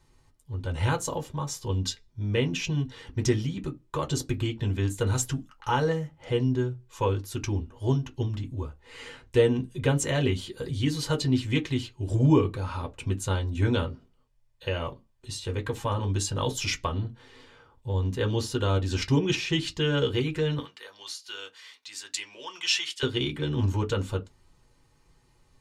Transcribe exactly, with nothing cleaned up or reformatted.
und dein Herz aufmachst und Menschen mit der Liebe Gottes begegnen willst, dann hast du alle Hände voll zu tun, rund um die Uhr. Denn ganz ehrlich, Jesus hatte nicht wirklich Ruhe gehabt mit seinen Jüngern. Er ist ja weggefahren, um ein bisschen auszuspannen. Und er musste da diese Sturmgeschichte regeln und er musste diese Dämonengeschichte regeln und wurde dann ver